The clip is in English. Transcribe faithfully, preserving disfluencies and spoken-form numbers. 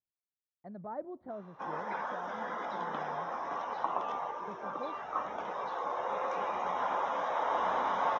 And the Bible tells us here that the whole